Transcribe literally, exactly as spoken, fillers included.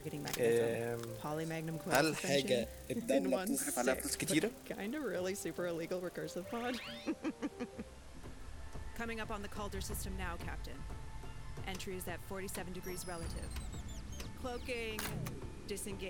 هل حاجة ابدأ تصرف عليها فلوس كتيرة؟ Kinda really super illegal recursive pod. Coming up on the Calder system now, Captain. Entry is at forty-seven degrees relative. Cloaking, disengage.